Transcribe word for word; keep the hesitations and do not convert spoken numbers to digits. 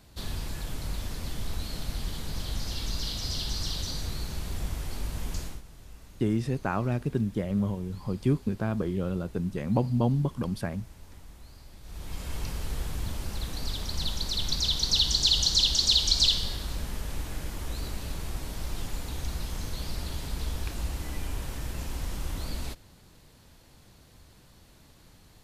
Chị sẽ tạo ra cái tình trạng mà hồi hồi trước người ta bị rồi, là tình trạng bong bóng bất động sản.